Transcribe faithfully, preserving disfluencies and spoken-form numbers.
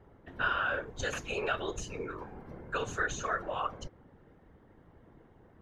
uh, just being able to go for a short walk